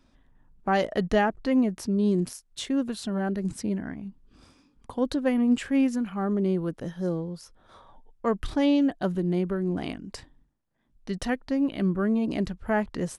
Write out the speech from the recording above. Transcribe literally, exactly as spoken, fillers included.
by adapting its means to the surrounding scenery, cultivating trees in harmony with the hills or plain of the neighboring land, detecting and bringing into practice